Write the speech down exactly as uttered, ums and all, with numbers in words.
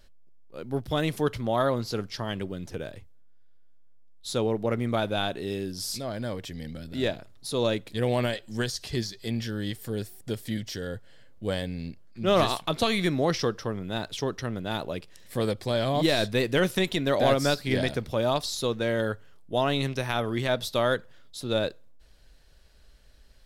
we're planning for tomorrow instead of trying to win today. So what what I mean by that is... No, I know what you mean by that. Yeah. So, like... You don't want to risk his injury for the future when... No, no, I'm talking even more short term than that. Short term than that. Like for the playoffs? Yeah, they, they're thinking they're That's, automatically going to yeah. make the playoffs, so they're wanting him to have a rehab start so that